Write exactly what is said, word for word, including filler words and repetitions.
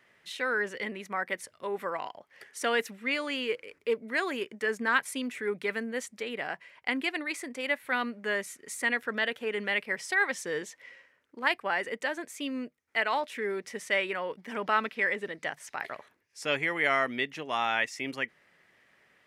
insurers in these markets overall. So it's really, it really does not seem true given this data and given recent data from the Center for Medicaid and Medicare Services. Likewise, it doesn't seem at all true to say, you know, that Obamacare isn't a death spiral. So here we are, mid-July. Seems like